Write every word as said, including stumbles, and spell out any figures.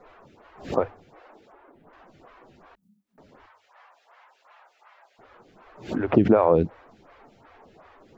はい。Le Kevlar, euh,